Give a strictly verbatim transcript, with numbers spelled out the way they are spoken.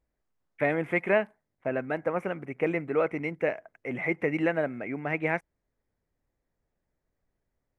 فاهم الفكره؟ فلما انت مثلا بتتكلم دلوقتي ان انت الحته دي اللي انا لما يوم ما هاجي